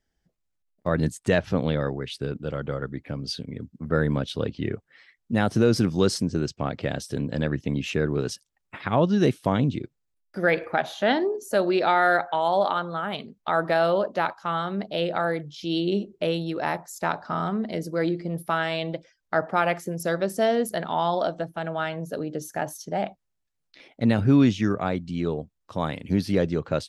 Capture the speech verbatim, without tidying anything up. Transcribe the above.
Arden, it's definitely our wish that, that our daughter becomes, you know, very much like you. Now, to those that have listened to this podcast and, and everything you shared with us, how do they find you? Great question. So we are all online. argo dot com, A R G A U X dot com is where you can find our products and services and all of the fun wines that we discussed today. And now, who is your ideal client? Who's the ideal customer?